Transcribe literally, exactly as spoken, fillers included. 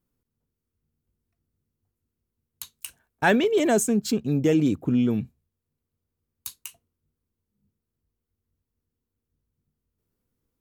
Aminu yana son cin indalye kullum.